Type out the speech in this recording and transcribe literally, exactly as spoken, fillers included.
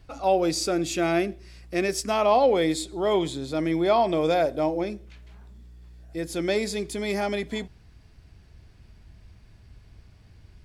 always sunshine, and it's not always roses. I mean, we all know that, don't we? It's amazing to me how many people